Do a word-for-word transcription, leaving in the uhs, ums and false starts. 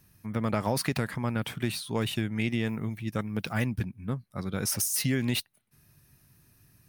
Und wenn man da rausgeht, da kann man natürlich solche Medien irgendwie dann mit einbinden, ne? Also da ist das Ziel nicht,